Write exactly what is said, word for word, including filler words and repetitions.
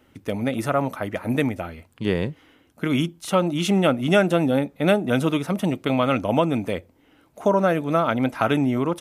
때문에 이 사람은 가입이 안 됩니다. 아예. 예. 그리고 이천이십 년, 이 년 전에는 연소득이 삼천육백만 원을 넘었는데 코로나십구나 아니면 다른 이유로